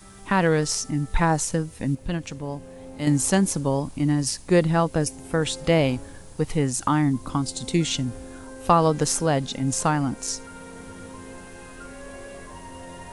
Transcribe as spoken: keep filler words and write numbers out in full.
Hatteras, impassive, impenetrable, insensible, in as good health as the first day, with his iron constitution, followed the sledge in silence.